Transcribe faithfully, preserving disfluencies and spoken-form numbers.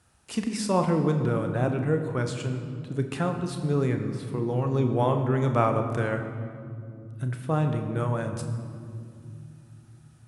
Kitty sought her window and added her question to the countless millions forlornly wandering about up there, and finding no answer.